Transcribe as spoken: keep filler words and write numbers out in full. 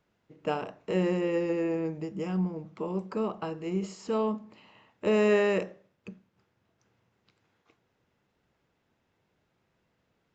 Aspetta, eh, vediamo un poco adesso. Eh,